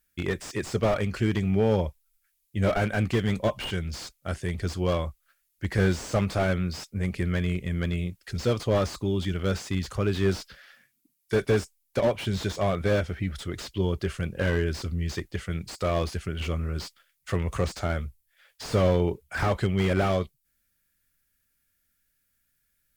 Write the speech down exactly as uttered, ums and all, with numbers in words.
It's it's about including more, you know, and, and giving options, I think, as well. Because sometimes I think in many in many conservatoires, schools, universities, colleges, that there's the options just aren't there for people to explore different areas of music, different styles, different genres from across time. So how can we allow